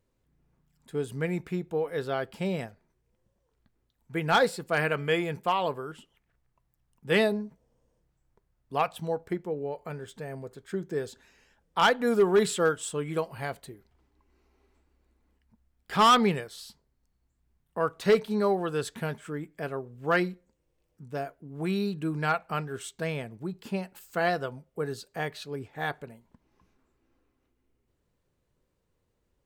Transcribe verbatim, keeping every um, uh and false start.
to as many people as I can. It'd be nice if I had a million followers. Then lots more people will understand what the truth is. I do the research so you don't have to. Communists are taking over this country at a rate that we do not understand. We can't fathom what is actually happening.